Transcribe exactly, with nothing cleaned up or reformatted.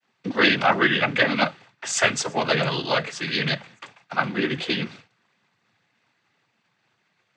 really, I really am getting a sense of what they're going to look like as a unit, and I'm really keen.